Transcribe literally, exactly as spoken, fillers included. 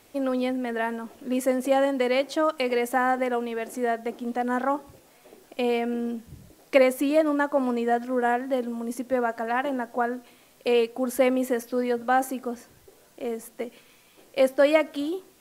Núñez Medrano, licenciada en Derecho, egresada de la Universidad de Quintana Roo. Eh, crecí en una comunidad rural del municipio de Bacalar, en la cual eh, cursé mis estudios básicos. Este, estoy aquí